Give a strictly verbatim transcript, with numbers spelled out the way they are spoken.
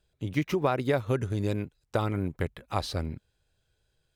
یہِ چھُ واریاہ ۂڈ ہٕنٛدٮ۪ن تانَن پٮ۪ٹھ آسان۔